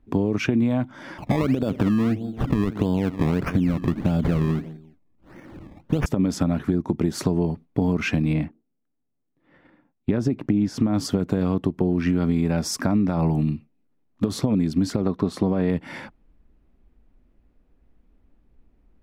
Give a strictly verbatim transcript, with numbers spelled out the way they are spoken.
pohoršenia, ale beda tomu, kto do toho pohoršenia prichádzajú. Zastavme sa na chvíľku pri slovo pohoršenie. Jazyk písma svätého tu používa výraz skandálum. Doslovný zmysel tohto slova je